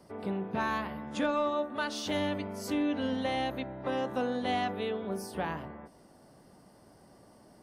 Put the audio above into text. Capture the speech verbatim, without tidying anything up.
Pie. Drove my Chevy to the levee, but the levee was dry.